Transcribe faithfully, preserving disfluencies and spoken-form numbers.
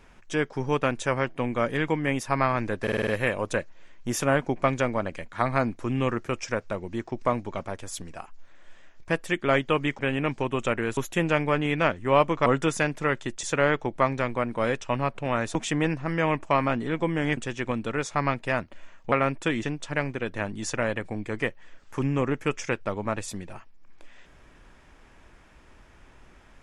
구호단체 활동가 일곱 명이 사망한 데 대해 어제 이스라엘 국방장관에게 강한 분노를 표출했다고 미 국방부가 밝혔습니다. 패트릭 라이더 미 국변인은 보도자료에서 오스틴 장관이 이날 요아브 월드 센트럴 키치 이스라엘 국방장관과의 전화통화에서 국시민 한 명을 포함한 일곱 명의 제 직원들을 사망케 한 왈란트 이신 차량들에 대한 이스라엘의 공격에 분노를 표출했다고 말했습니다.